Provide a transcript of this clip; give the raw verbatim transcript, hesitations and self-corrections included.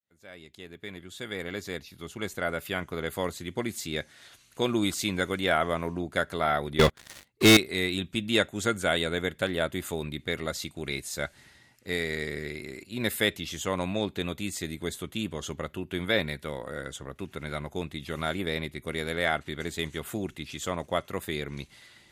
Zaia chiede pene più severe, l'esercito sulle strade a fianco delle forze di polizia, con lui il sindaco di Abano Luca Claudio, e eh, il P D accusa Zaia di aver tagliato i fondi per la sicurezza. Eh, in effetti ci sono molte notizie di questo tipo, soprattutto in Veneto, eh, soprattutto ne danno conto i giornali veneti, Corriere delle Alpi per esempio, furti, ci sono quattro fermi,